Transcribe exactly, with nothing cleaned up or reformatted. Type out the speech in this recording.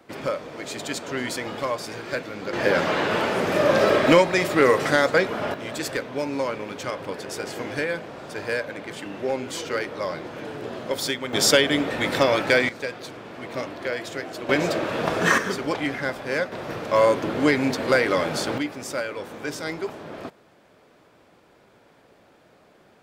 which is just cruising past the headland up here. Normally if we were a powerboat, you just get one line on the chart plot. It says from here to here, and it gives you one straight line. Obviously when you're sailing, we can't go dead, we can't go straight to the wind. So what you have here are the wind ley lines. So we can sail off of this angle,